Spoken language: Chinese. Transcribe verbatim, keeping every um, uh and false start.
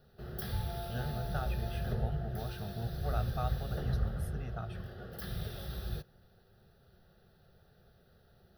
人文大学是蒙古国首都乌兰巴托的一所私立大学。